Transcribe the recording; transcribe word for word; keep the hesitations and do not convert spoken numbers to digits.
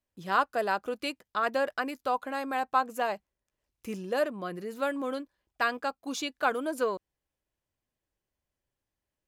ह्या कलाकृतींक आदर आनी तोखणाय मेळपाक जाय, थिल्लर मनरिजवण म्हणून तांकां कुशीक काडूं नजो.